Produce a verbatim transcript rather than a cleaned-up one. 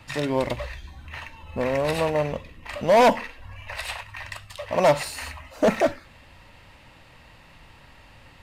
El gorro. No, no, no, no, no. ¡No! ¡Vámonos!